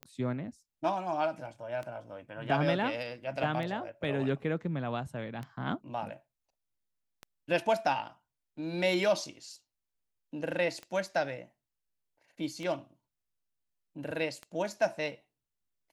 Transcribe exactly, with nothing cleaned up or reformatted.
opciones. No, no, ahora te las doy, ya te las doy, pero ya dámela, veo que ya te las dámela, saber, pero, pero bueno. Yo creo que me la vas a saber, ajá. Vale. Respuesta A, meiosis. Respuesta B, fisión. Respuesta C,